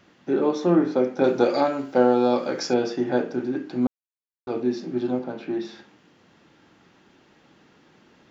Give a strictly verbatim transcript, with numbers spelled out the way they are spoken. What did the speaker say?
IT also reflected the unparalleled access he had to the to many of these regional countries